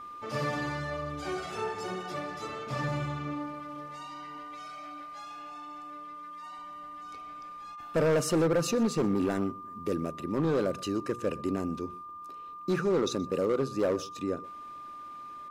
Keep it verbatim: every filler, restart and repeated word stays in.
Para las celebraciones en Milán del matrimonio del archiduque Ferdinando, hijo de los emperadores de Austria